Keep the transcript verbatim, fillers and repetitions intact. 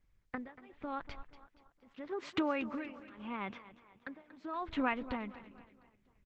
And as I thought, this little story grew in my head, and I resolved to write it down.